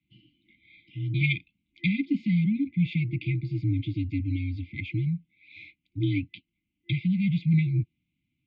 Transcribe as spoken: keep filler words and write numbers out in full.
Um, I, I have to say, I don't appreciate the campus as much as I did when I was a freshman. Like, I feel like I just want to